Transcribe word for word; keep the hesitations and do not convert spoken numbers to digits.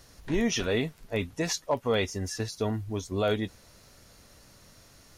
Usually, a disk operating system was loaded.